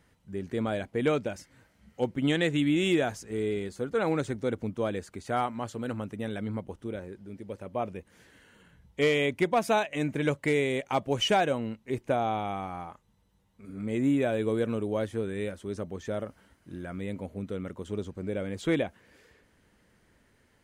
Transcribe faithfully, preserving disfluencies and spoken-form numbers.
del tema de las pelotas. Opiniones divididas, eh, sobre todo en algunos sectores puntuales, que ya más o menos mantenían la misma postura de, de un tiempo a esta parte. Eh, ¿Qué pasa entre los que apoyaron esta medida del gobierno uruguayo de, a su vez, apoyar la medida en conjunto del Mercosur de suspender a Venezuela?